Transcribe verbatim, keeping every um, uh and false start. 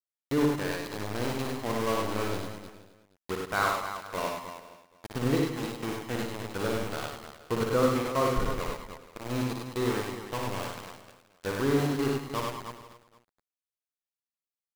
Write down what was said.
Still there's an amazing online learning without class. You can literally do anything to learn that. For the Adobe Photoshop, music theory, songwriting, there really is something